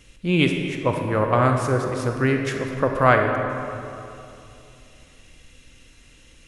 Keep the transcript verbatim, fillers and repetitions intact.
Each of your answers is a breach of propriety.